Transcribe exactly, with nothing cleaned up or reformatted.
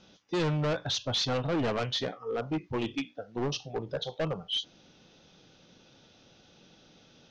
tenen una especial rellevància en l'àmbit polític d'ambdues comunitats autònomes.